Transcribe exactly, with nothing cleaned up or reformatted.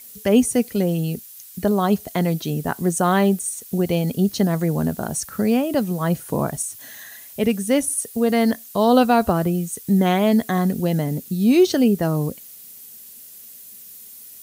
basically the life energy that resides within each and every one of us, creative life force. It exists within all of our bodies, men and women. Usually, though,